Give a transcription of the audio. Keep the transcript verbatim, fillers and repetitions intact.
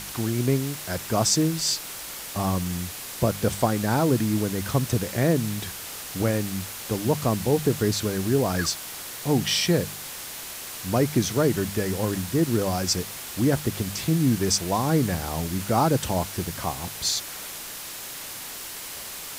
screaming at Gus's. Um, but the finality, when they come to the end, when the look on both their faces, when they realize, oh shit, Mike is right, or they already did realize it, we have to continue this lie now. We've got to talk to the cops.